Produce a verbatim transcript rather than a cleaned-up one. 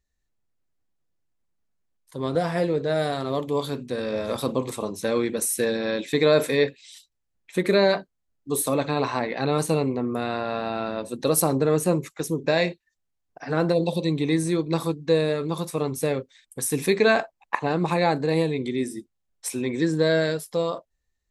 طب ما ده حلو ده، انا برضو واخد آه، واخد برضو فرنساوي، بس آه، الفكره بقى في ايه؟ الفكره، بص اقول لك انا على حاجه. انا مثلا لما في الدراسه عندنا مثلا في القسم بتاعي، احنا عندنا بناخد انجليزي وبناخد آه، بناخد فرنساوي. بس الفكره احنا اهم حاجه عندنا هي الانجليزي. بس الانجليزي ده يا اسطى